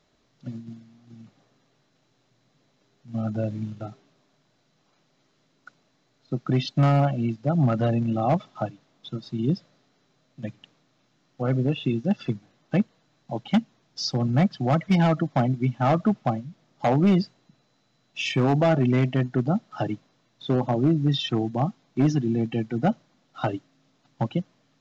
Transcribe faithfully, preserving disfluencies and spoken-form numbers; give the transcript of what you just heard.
mother-in-law. So Krishna is the mother-in-law of Hari. So she is negative. Why? Because she is a female, right? Okay. So next, what we have to find? We have to find how is Shobha related to the Hari. So how is this Shobha is related to the Hari? Okay.